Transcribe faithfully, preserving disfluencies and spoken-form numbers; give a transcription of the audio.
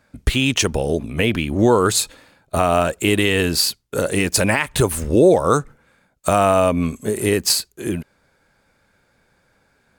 impeachable, maybe worse. Uh, it is uh, it's an act of war. Um, it's